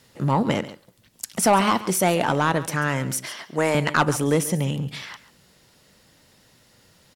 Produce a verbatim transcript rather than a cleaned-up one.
moment. So I have to say, a lot of times when I was listening,